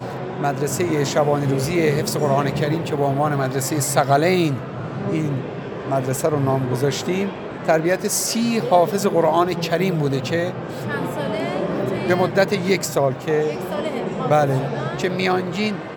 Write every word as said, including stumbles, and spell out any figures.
مدرسه شبانه روزی حفظ قرآن کریم که با عنوان مدرسه ثقلین این مدرسه رو نام گذاشتیم، تربیت سی حافظ قرآن کریم بوده که چند ساله؟ به مدت یک سال که یک ساله بله که میانجین